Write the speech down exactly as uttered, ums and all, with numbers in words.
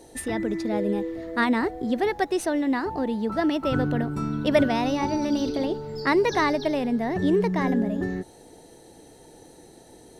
ஈஸியாக பிடிச்சிடாதுங்க. ஆனால் இவரை பற்றி சொல்லணும்னா ஒரு யுகமே தேவைப்படும். இவர் வேற யாரும் இல்லை நேர்களே, அந்த காலத்தில் இருந்து இந்த காலம் வரை